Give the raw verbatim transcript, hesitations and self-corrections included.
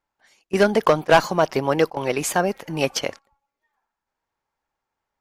y donde contrajo matrimonio con Elisabeth Niechet.